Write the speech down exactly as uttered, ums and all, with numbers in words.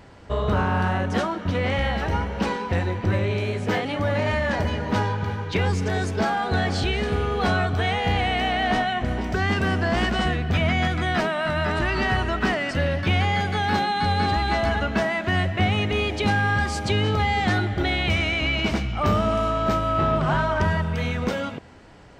Oh, I don't care, any place, anywhere, just as long as you are there. Baby, baby, together, together, baby, together, together, baby, baby, just you and me. Oh, how happy we'll be.